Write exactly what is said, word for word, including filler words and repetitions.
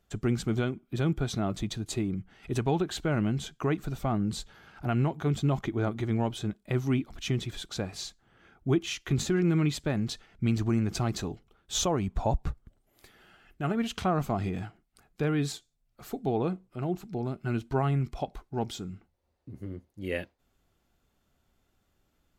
to bring some of his own, his own personality to the team. It's a bold experiment, great for the fans, and I'm not going to knock it without giving Robson every opportunity for success, which, considering the money spent, means winning the title. Sorry, Pop. Now, let me just clarify here. There is a footballer, an old footballer, known as Brian Pop Robson. Mm-hmm. Yeah.